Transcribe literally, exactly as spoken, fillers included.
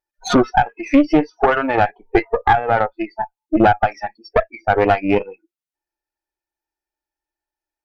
Sus artífices fueron el arquitecto Álvaro Siza y la paisajista Isabel Aguirre.